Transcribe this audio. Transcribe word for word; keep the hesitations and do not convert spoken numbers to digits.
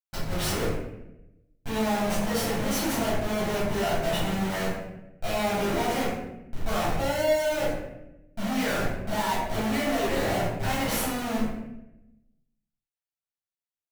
And this, this was like really big throughout freshman year. And it wasn't for a whole year that a year later I kind of seen